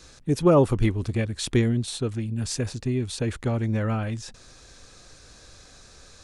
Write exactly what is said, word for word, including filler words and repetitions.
It's well for people to get experience of the necessity of safeguarding their eyes.